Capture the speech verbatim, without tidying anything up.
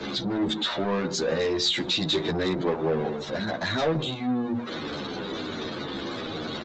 to move towards a strategic enabler role. How do you